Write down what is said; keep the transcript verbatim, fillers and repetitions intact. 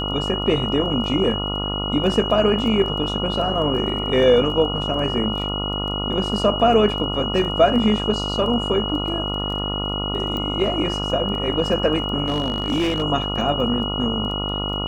você perdeu um dia e você parou de ir, porque você pensou, ah não, eu não vou alcançar mais eles. E você só parou, tipo, teve vários dias que você só não foi porque... E é isso, sabe? Aí você também não ia e não marcava no, no,